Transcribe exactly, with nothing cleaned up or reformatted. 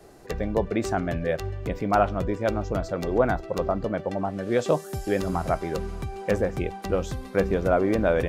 que tengo prisa en vender y encima las noticias no suelen ser muy buenas, por lo tanto me pongo más nervioso y vendo más rápido. Es decir, los precios de la vivienda deberían